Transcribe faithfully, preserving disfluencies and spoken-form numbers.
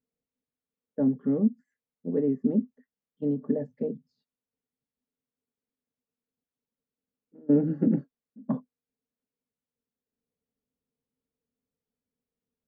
Tom Cruise, Will Smith y Nicolas Cage. Oh,